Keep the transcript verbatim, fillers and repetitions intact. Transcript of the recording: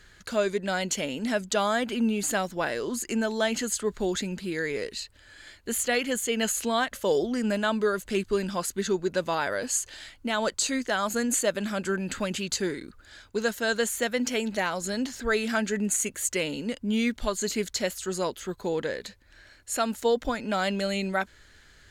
COVID nineteen have died in New South Wales in the latest reporting period. The state has seen a slight fall in the number of people in hospital with the virus, now at two thousand seven hundred twenty-two, with a further seventeen thousand three hundred sixteen new positive test results recorded. Some four point nine million rap-